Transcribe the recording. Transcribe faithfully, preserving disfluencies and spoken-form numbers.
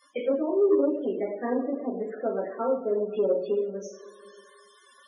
It was only lately that scientists had discovered how dense the J was.